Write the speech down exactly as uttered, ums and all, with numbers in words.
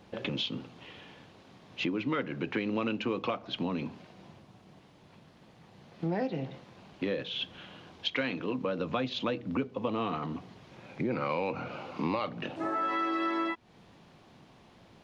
Atkinson. She was murdered between one and two o'clock this morning. Murdered? Yes. Strangled by the vice-like grip of an arm. You know, mugged.